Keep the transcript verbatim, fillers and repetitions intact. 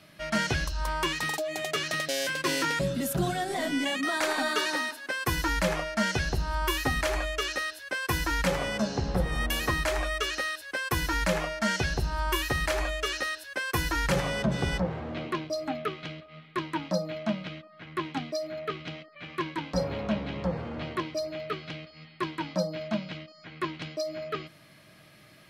Let's go to Myanmar.